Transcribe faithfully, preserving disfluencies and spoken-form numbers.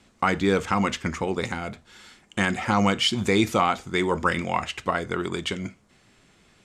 idea of how much control they had and how much they thought they were brainwashed by the religion.